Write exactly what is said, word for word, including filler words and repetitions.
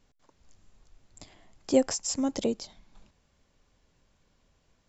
текст смотреть